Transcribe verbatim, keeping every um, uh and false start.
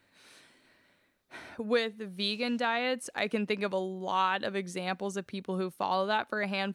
With vegan diets, I can think of a lot of examples of people who follow that for a handful